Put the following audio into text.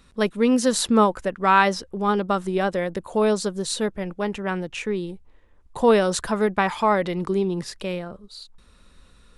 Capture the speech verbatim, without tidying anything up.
Like rings of smoke that rise one above the other, the coils of the serpent went around the tree, coils covered by hard and gleaming scales.